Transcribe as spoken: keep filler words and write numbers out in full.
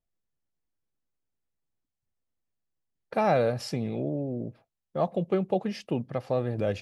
Cara, assim, o... eu acompanho um pouco de tudo, pra falar a verdade.